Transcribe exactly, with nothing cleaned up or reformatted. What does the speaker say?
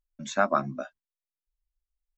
Samba.